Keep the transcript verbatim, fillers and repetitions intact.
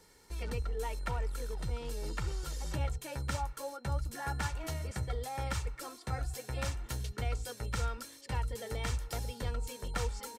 Connected like artists to the fame. A cat's cake walk or a ghost blind biting. It's the last that comes first again. Blast of the drum, sky to the land. After the young see the ocean.